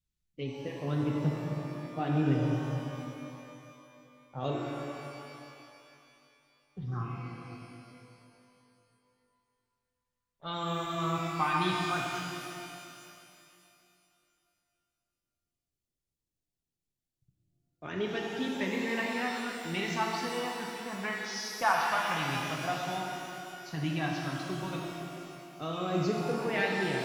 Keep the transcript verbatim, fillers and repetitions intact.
देखते कौन कितना पानी में। और हाँ। अ, पानीपत। पानीपत की पहली लड़ाई यार मेरे हिसाब से फिफ्टीन हंड्रेड्स के आसपास पड़ी हुई, पंद्रह सौ सदी के आसपास। तो बहुत एग्जैक्ट तो मुझे याद नहीं है।